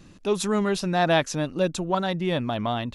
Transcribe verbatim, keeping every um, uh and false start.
Those rumors and that accident led to one idea in my mind.